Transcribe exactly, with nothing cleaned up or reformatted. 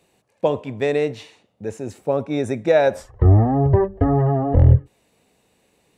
Funky vintage. This is funky as it gets.